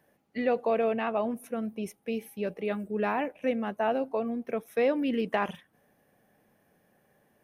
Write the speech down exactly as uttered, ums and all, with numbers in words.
Lo coronaba un frontispicio triangular rematado con un trofeo militar.